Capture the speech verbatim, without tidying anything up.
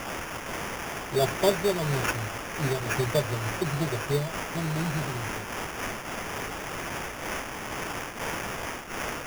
Les parts de la mesa i les necessitats de l'especificació són menys diferents.